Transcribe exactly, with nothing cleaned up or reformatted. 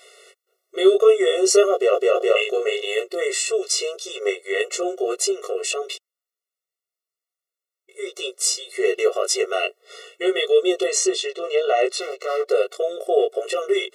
美国官员三号表表，美国每年对数千亿美元中国进口商品预定七月六号届满。因为美国面对四十多年来最高的通货膨胀率，